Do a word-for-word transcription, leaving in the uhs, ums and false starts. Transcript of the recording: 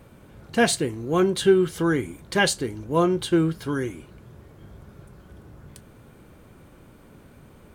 Testing, one, two, three. Testing, one, two, three.